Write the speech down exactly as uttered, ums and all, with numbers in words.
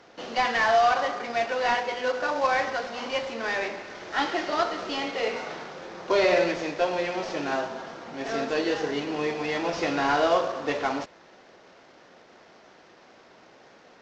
ganador del primer lugar del Look Awards dos mil diecinueve. Ángel, ¿cómo te sientes? Pues me siento muy emocionado. Me siento, Jocelyn, muy, muy emocionado. Dejamos